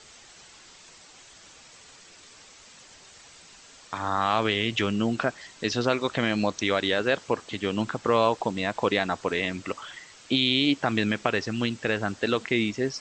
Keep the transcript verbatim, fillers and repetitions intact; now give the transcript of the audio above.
Ah, ve, yo nunca, eso es algo que me motivaría a hacer porque yo nunca he probado comida coreana, por ejemplo. Y también me parece muy interesante lo que dices